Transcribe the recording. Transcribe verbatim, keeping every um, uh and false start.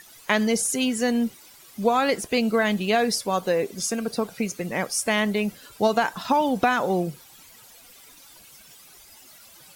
And this season, while it's been grandiose, while the, the cinematography's been outstanding, while that whole battle